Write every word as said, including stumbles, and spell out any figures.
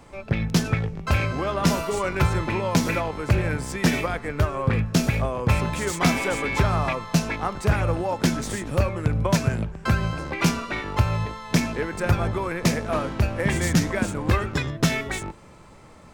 Well, I'm gonna go in this employment office here and see if I can uh, uh, secure myself a job. I'm tired of walking the street humming and bumming. Every time I go in, uh, hey lady, you got to work?